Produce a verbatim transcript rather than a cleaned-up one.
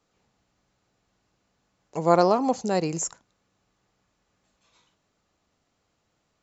варламов норильск